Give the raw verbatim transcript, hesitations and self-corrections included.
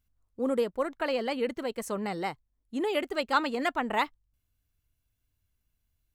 உன்னுடைய பொருட்களை எல்லாம் எடுத்து வைக்க சொன்னேன்ல, இன்னும் எடுத்து வைக்காம என்ன பண்ற?